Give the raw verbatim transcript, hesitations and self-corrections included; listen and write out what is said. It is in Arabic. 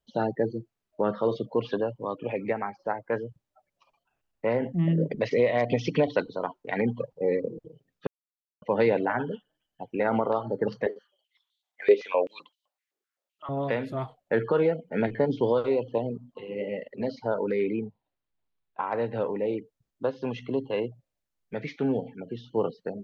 الساعة كذا، وهتخلص الكورس ده وهتروح الجامعة الساعة كذا. فاهم؟ امم. بس هي هتنسيك نفسك بصراحة، يعني انت آه، الرفاهية اللي عندك هتلاقيها مرة واحدة كده اختفت، مبقتش موجودة. اه فاهم؟ صح. القرية مكان صغير، فاهم؟ آه، ناسها قليلين، عددها قليل، بس مشكلتها ايه؟ مفيش طموح، مفيش فرص. فاهم؟